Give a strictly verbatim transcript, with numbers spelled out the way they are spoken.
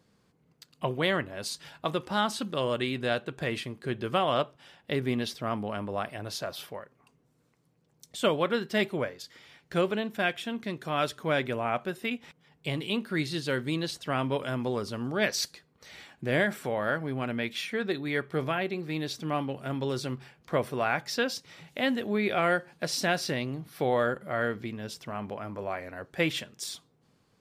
awareness of the possibility that the patient could develop a venous thromboemboli and assess for it. So what are the takeaways? COVID infection can cause coagulopathy and increases our venous thromboembolism risk. Therefore, we want to make sure that we are providing venous thromboembolism prophylaxis and that we are assessing for our venous thromboemboli in our patients.